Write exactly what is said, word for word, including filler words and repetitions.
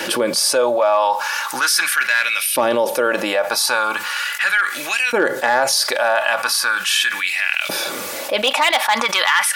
which went so well. Listen for that in the final third of the episode. Heather, what other Ask uh, episodes should we have? It'd be kind of fun to do Ask